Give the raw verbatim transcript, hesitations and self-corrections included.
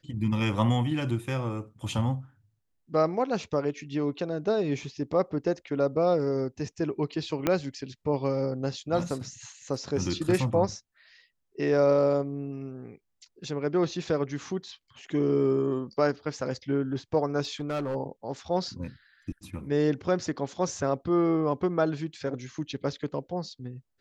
qui te donnerait vraiment envie là de faire euh, prochainement? Bah, moi, là, je pars étudier au Canada et je sais pas, peut-être que là-bas, euh, tester le hockey sur glace, vu que c'est le sport euh, national, Ah, ça, me- ça, ça serait ça doit être très stylé, je sympa. pense. Et euh, j'aimerais bien aussi faire du foot, parce que, bah, bref, ça reste le, le sport national en, en France. Ouais, c'est sûr. Mais le problème, c'est qu'en France, c'est un peu, un peu mal vu de faire du foot. Je sais pas ce que tu en penses, mais.